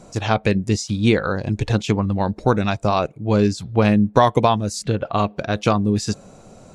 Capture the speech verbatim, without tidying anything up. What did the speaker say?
that happened this year, and potentially one of the more important, I thought, was when Barack Obama stood up at John Lewis's